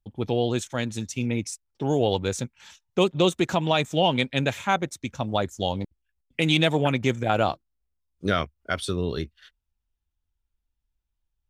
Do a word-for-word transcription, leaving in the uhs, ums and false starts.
with all his friends and teammates through all of this. And th those become lifelong, and, and the habits become lifelong, and, and you never want to give that up. No, absolutely.